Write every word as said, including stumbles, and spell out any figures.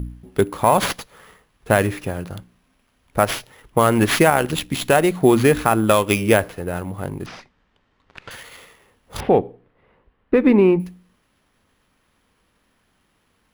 به کاست تعریف کردم. پس مهندسی ارزش بیشتر یک حوزه خلاقیته در مهندسی. خب ببینید